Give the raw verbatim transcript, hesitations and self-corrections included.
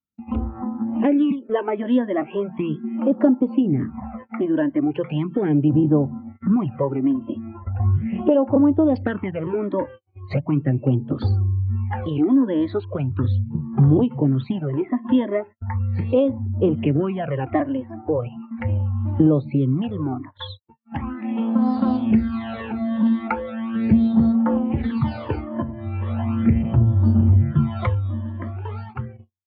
Allí la mayoría de la gente es campesina y durante mucho tiempo han vivido muy pobremente. Pero como en todas partes del mundo, se cuentan cuentos. Y uno de esos cuentos, muy conocido en esas tierras, es el que voy a relatarles hoy. Los cien mil monos.